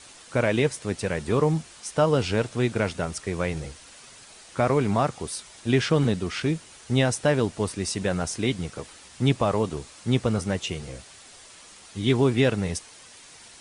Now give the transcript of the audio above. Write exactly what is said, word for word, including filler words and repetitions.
Королевство Теродерум стало жертвой гражданской войны. Король Маркус, лишенный души, не оставил после себя наследников ни по роду, ни по назначению. Его верные